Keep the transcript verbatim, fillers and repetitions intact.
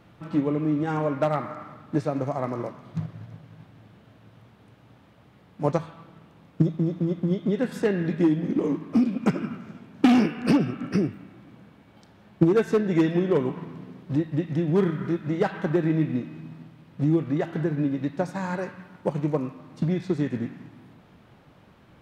ci wala muy ñaawal daraam lislaam dafa aramal lool moo tax ñi ñi ñi ñi def seen liggéey muy loolu ñi def seen liggéey muy loolu di di di wër di di yàq deri nit ñi di wër di yàq deri nit ñi di tasaare wax ju bon ci biir société bi